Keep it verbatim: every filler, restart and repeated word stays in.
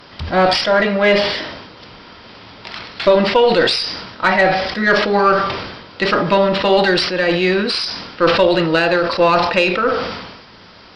uh, starting with bone folders. I have three or four different bone folders that I use for folding leather, cloth, paper.